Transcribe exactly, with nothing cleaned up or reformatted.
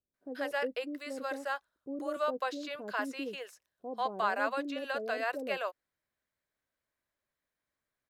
हजार एकवीस वर्सा पूर्व पश्चिम खासी हिल्स हो बारावो जिल्लो तयार केलो.